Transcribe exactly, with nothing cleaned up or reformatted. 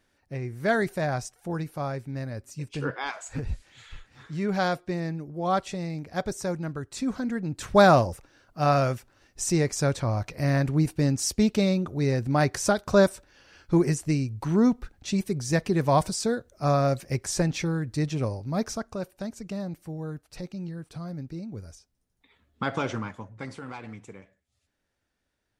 a very fast forty-five minutes. You've been, sure has. You have been watching episode number two hundred twelve of C X O Talk, and we've been speaking with Mike Sutcliffe, who is the Group Chief Executive Officer of Accenture Digital. Mike Sutcliffe, thanks again for taking your time and being with us. My pleasure, Michael. Thanks for inviting me today.